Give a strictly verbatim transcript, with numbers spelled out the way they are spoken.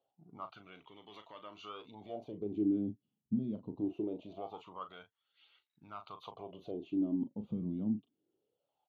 na tym rynku, no bo zakładam, że im więcej będziemy my jako konsumenci zwracać uwagę na to, co producenci nam oferują,